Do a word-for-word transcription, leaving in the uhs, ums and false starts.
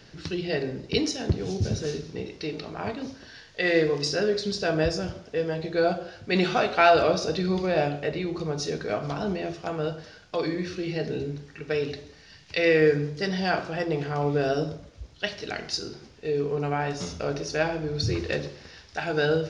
frihandel internt i Europa, altså det indre marked, øh, hvor vi stadigvæk synes, der er masser, øh, man kan gøre, men i høj grad også, og det håber jeg, at E U kommer til at gøre meget mere fremad, og øge frihandelen globalt. Øh, den her forhandling har jo været rigtig lang tid øh, undervejs, og desværre har vi jo set, at der har været